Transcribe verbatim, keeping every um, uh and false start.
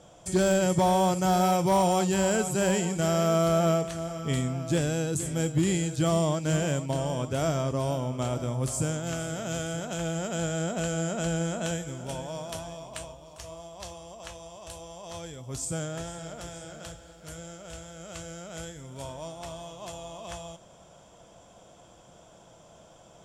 که با نوای زینب این جسم بی جان مادر آمد حسین وای حسین